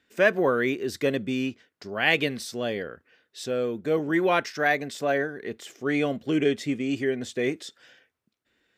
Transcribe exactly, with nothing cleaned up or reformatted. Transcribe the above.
February is going to be Dragon Slayer. So go rewatch Dragon Slayer. It's free on Pluto T V here in the States.